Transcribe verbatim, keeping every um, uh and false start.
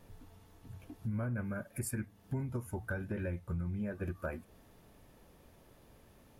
Manama es el punto focal de la economía del país.